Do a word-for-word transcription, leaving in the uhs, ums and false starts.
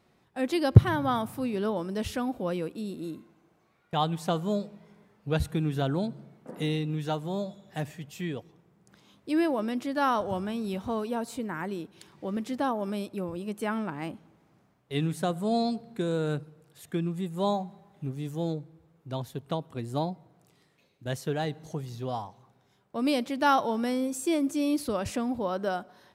而这个盼望赋予了我们的生活有意义。Car nous savons où est-ce que nous allons et nous avons un futur. 因为我们知道我们以后要去哪里，我们知道我们有一个将来。Et nous savons que ce que nous vivons, nous vivons dans ce temps présent, ben cela est provisoire. 我们也知道我们现今所生活的